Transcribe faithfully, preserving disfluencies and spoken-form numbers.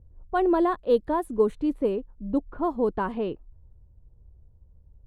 पण मला एकाच गोष्टीचे दुःख होत आहे.